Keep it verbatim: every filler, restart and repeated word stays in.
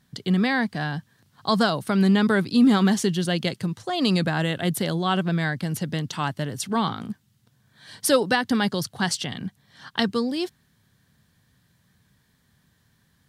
In America, although from the number of email messages I get complaining about it, I'd say a lot of Americans have been taught that it's wrong. So back to Michael's question. I believe